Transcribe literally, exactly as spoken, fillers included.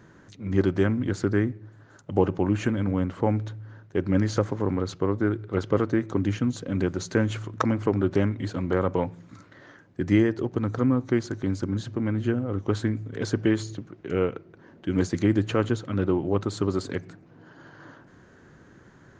near the dam yesterday about the pollution, and were informed that many suffer from respiratory, respiratory conditions and that the stench coming from the dam is unbearable. The D A had opened a criminal case against the municipal manager, requesting S A P S to, uh, to investigate the charges under the Water Services Act.